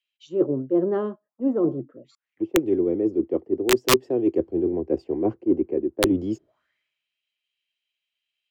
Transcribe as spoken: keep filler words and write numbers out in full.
Jérôme Bernard nous en dit plus. Le chef de l'O M S, docteur Tedros, a observé qu'après une augmentation marquée des cas de paludisme,